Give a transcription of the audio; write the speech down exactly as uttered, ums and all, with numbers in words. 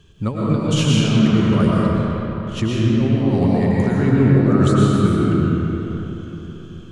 No one should now be right. She will be alone in clearing the waters of food.